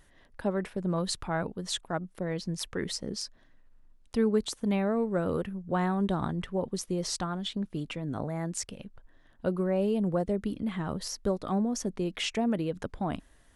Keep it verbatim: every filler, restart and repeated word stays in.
covered for the most part with scrub firs and spruces, through which the narrow road wound on to what was the astonishing feature in the landscape, a gray and weather-beaten house built almost at the extremity of the point,